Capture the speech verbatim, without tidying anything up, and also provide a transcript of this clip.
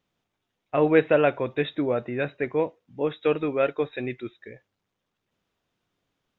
Hau bezalako testu bat idazteko bost ordu beharko zenituzke.